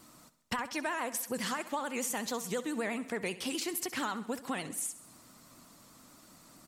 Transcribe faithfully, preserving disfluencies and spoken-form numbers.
Pack your bags with high-quality essentials you'll be wearing for vacations to come with Quince.